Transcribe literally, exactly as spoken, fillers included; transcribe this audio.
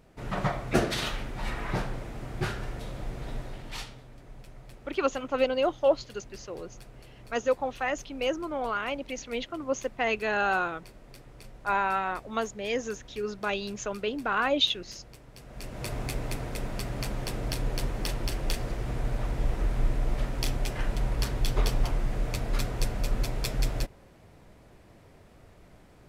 Porque você não tá vendo nem o rosto das pessoas. Mas eu confesso que mesmo no online, principalmente quando você pega uh, umas mesas que os buy-ins são bem baixos...